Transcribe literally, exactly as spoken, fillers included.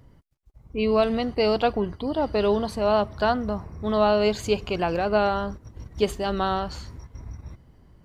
Igualmente otra cultura, pero uno se va adaptando. Uno va a ver si es que le agrada que sea más